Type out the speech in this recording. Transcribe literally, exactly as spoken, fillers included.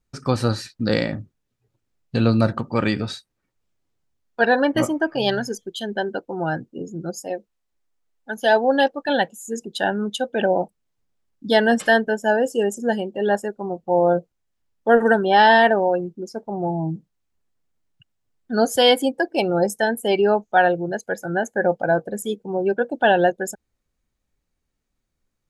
cosas de, de los narcocorridos. Pues realmente Ah, siento que ya no se escuchan tanto como antes, no sé. O sea, hubo una época en la que sí se escuchaban mucho, pero ya no es tanto, ¿sabes? Y a veces la gente lo hace como por, por bromear o incluso como, no sé, siento que no es tan serio para algunas personas, pero para otras sí, como yo creo que para las personas